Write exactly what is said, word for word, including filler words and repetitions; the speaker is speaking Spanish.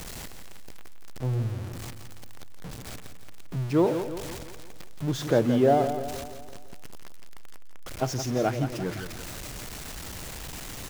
Yo buscaría asesinar a Hitler.